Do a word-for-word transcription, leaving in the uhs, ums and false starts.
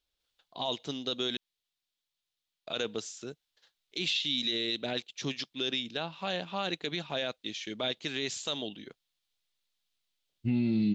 Altında böyle arabası, eşiyle, belki çocuklarıyla hay- harika bir hayat yaşıyor. Belki ressam oluyor. Hmm.